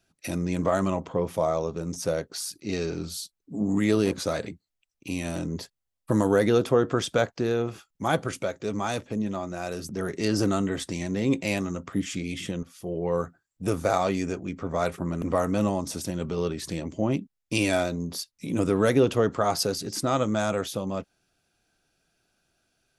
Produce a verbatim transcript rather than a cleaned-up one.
and the environmental profile of insects is really exciting. And from a regulatory perspective, my perspective, my opinion on that is there is an understanding and an appreciation for the value that we provide from an environmental and sustainability standpoint. And, you know, the regulatory process, it's not a matter so much